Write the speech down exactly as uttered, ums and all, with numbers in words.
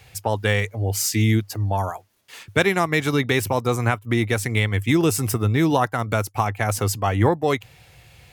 Baseball day, and we'll see you tomorrow. Betting on Major League Baseball doesn't have to be a guessing game if you listen to the new Locked On Bets podcast hosted by your boy